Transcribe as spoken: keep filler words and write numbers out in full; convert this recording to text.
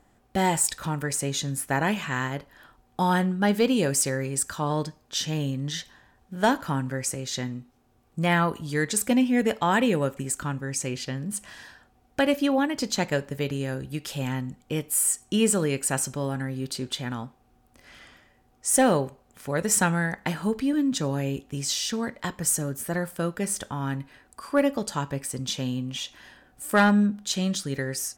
best conversations that I had on my video series called Change the Conversation. Now, you're just going to hear the audio of these conversations, but if you wanted to check out the video, you can. It's easily accessible on our YouTube channel. So, for the summer, I hope you enjoy these short episodes that are focused on critical topics in change from change leaders